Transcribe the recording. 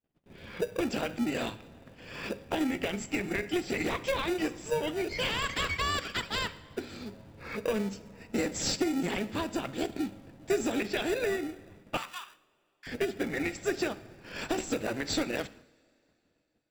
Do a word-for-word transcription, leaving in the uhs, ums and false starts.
und hat mir eine ganz gemütliche Jacke angezogen. Und jetzt stehen hier ein paar Tabletten. Die soll ich einnehmen? Ich bin mir nicht sicher. Hast du damit schon erfahren?